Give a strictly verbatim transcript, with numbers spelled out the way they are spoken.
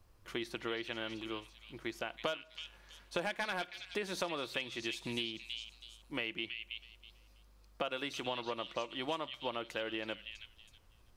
increase the duration and you'll increase that. But so I kind of have, this is some of the things you just need, maybe. But at least you want to run a you want to run a Clarity and a